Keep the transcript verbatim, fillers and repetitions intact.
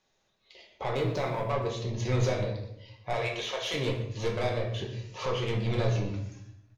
Pamiętam obawy z tym związane, ale i doświadczenie zebrane przy tworzeniu gimnazjum.